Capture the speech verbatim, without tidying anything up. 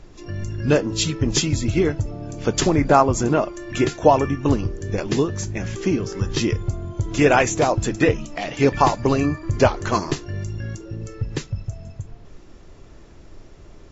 Nothing cheap and cheesy here. For twenty dollars and up, get quality bling that looks and feels legit. Get iced out today at hip hop bling dot com.